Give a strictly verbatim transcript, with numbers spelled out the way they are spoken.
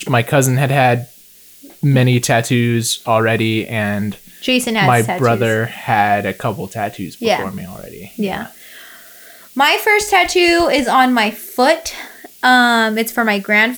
my cousin had had many tattoos already, and Jason has my tattoos. brother had a couple tattoos before yeah. me already. Yeah. My first tattoo is on my foot. Um, it's for my grandfather.